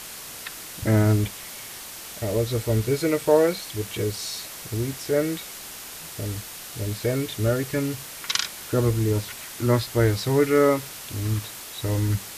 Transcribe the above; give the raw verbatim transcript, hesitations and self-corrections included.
And I also found this in a forest, which is wheat sand, um, then sand, American, probably was lost by a soldier, and some